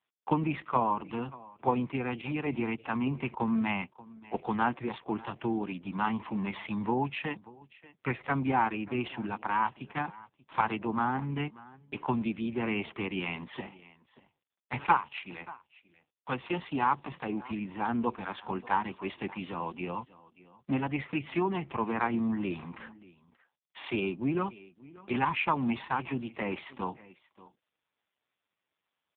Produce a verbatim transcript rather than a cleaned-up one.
Con Discord puoi interagire direttamente con me o con altri ascoltatori di Mindfulness in Voce per scambiare idee sulla pratica, fare domande e condividere esperienze. È facile. Qualsiasi app stai utilizzando per ascoltare questo episodio, nella descrizione troverai un link. Seguilo e lascia un messaggio di testo.